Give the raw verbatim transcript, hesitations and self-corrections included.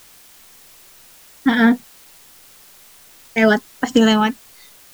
Heeh, lewat, pasti lewat.